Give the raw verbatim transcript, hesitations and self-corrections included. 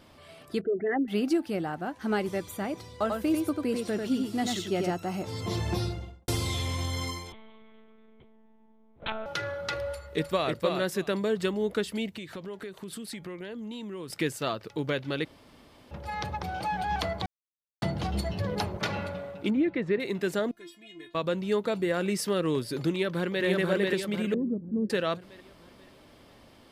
ये programme radio के अलावा हमारी वेबसाइट और, और फेसबुक पेज पर भी नश्र किया जाता है। इतवार पंद्रह सितंबर जम्मू कश्मीर की खबरों के खुसूसी प्रोग्राम नीम रोज के साथ उबैद मलिक। इंडिया के ज़ेरे इंतजाम कश्मीर में पाबंदियों का बयालीसवां रोज, दुनिया भर में रहने वाले कश्मीरी लोग अपनों से राब्ता